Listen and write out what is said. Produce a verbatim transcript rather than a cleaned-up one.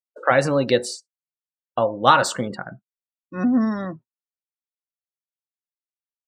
surprisingly gets a lot of screen time. Mm-hmm.